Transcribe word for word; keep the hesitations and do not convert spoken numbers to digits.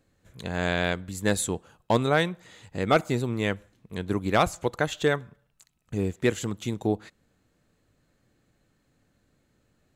biznesu online. Marcin jest u mnie drugi raz w podcaście. W pierwszym odcinku